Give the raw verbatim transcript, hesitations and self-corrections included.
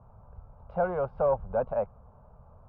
Tell yourself that I